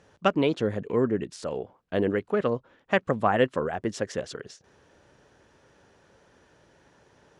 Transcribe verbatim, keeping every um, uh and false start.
but nature had ordered it so, and in requital had provided for rapid successors.